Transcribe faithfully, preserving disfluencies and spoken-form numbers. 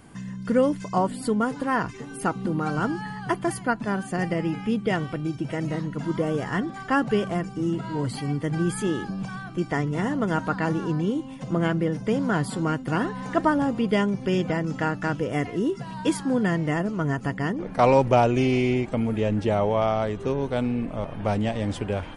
Grove of Sumatra, Sabtu malam, atas prakarsa dari Bidang Pendidikan dan Kebudayaan K B R I Washington D C. Ditanya mengapa kali ini mengambil tema Sumatera, Kepala Bidang P dan K K B R I, Ismu Nandar mengatakan, kalau Bali kemudian Jawa itu kan banyak yang sudah